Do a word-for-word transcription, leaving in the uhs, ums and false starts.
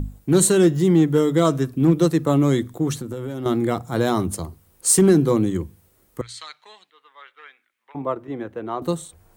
Nëse regjimi i Beogradit nuk do t'i pranojë kushtet e vëna nga aleanca, si mendoni ju? Për sa kohë do të vazhdojnë bombardimet e NATO-s?